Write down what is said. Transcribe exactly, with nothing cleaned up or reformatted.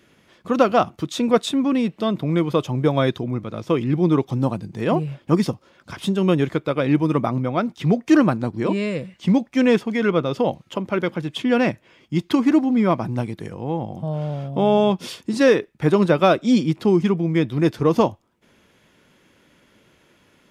그러다가 부친과 친분이 있던 동네부서 정병화의 도움을 받아서 일본으로 건너갔는데요. 예. 여기서 갑신정변 일으켰다가 일본으로 망명한 김옥균을 만나고요. 예. 김옥균의 소개를 받아서 천팔백팔십칠 년에 이토 히로부미와 만나게 돼요. 어... 어, 이제 배정자가 이 이토 히로부미의 눈에 들어서